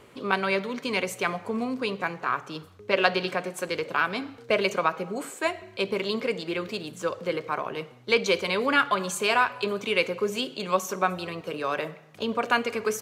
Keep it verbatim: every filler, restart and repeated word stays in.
ma noi adulti ne restiamo comunque incantati per la delicatezza delle trame, per le trovate buffe e per l'incredibile utilizzo delle parole. Leggetene una ogni sera e nutrirete così il vostro bambino interiore. È importante che questo